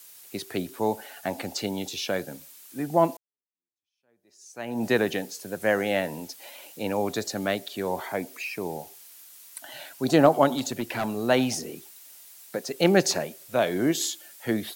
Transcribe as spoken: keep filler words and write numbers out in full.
his people and continue to show them. We want to show this same diligence to the very end in order to make your hope sure. We do not want you to become lazy, but to imitate those who